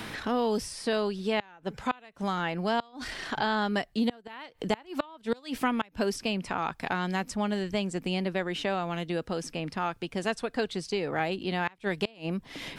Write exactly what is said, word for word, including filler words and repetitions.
Oh, so yeah, the product line. Well, um, you know, that that evolved really from my post-game talk. Um, that's one of the things at the end of every show. I want to do a post-game talk because that's what coaches do, right? You know, after a game,